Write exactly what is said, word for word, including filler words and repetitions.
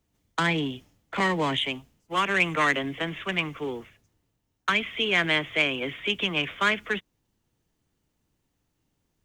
that is, car washing, watering gardens and swimming pools. I C M S A is seeking a five percent